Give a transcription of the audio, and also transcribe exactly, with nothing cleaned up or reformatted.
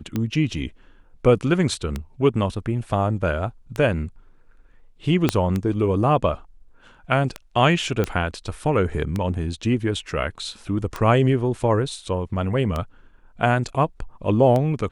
at Ujiji, but Livingstone would not have been found there then. He was on the Lualaba, and I should have had to follow him on his devious tracks through the primeval forests of Manyuema and up along the